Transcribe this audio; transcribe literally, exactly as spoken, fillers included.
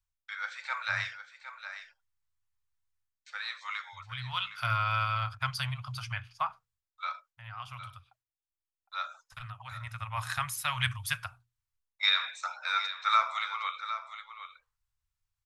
بيبقى في كام لعيب بيبقى في كام لعيب فريق الفولي بول فولي بول آه خمسة يمين وخمسة شمال صح؟ لا يعني عشرة لا توتال. لا استنى، واحد اتنين تلاتة أربعة خمسة وليبرو ستة. جامد صح. إذا أنت بتلعب فولي بول ولا تلعب فولي بول ولا إيه؟